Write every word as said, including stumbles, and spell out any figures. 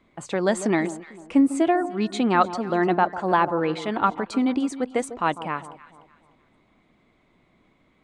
Podcaster listeners, consider reaching out to learn about collaboration opportunities with this podcast.